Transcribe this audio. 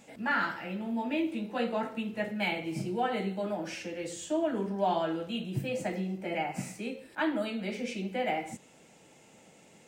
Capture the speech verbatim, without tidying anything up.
Ma in un momento in cui ai corpi intermedi si vuole riconoscere solo un ruolo di difesa di interessi, a noi invece ci interessa